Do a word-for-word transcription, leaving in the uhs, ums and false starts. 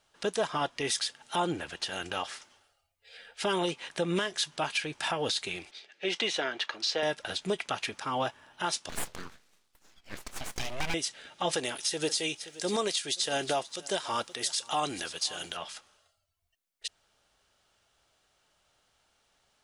but the hard disks are never turned off. Finally, the Max Battery Power Scheme is designed to conserve as much battery power as possible. After fifteen minutes of any activity, the monitor is turned off, but the hard disks are never turned off.